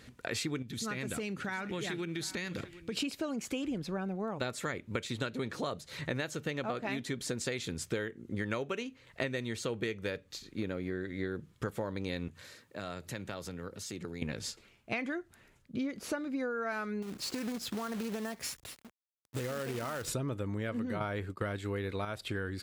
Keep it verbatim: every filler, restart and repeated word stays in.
She wouldn't do stand-up. Not the same crowd. Well, yeah. she wouldn't do stand-up. But she's filling stadiums around the world. That's right. But she's not doing clubs. And that's the thing about okay. YouTube sensations. They're, you're nobody, and then you're so big that, you know, you're you're performing in uh, ten thousand seat arenas. Andrew, you, some of your um, students want to be the next... They already are, some of them. We have mm-hmm. a guy who graduated last year. He's